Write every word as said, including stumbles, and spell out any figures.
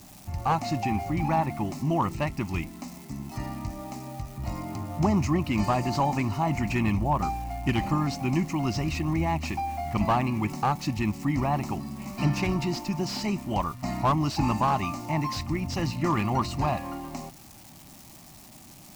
oxygen-free radical more effectively. When drinking by dissolving hydrogen in water, it occurs the neutralization reaction, combining with oxygen-free radical, and changes to the safe water, harmless in the body, and excretes as urine or sweat.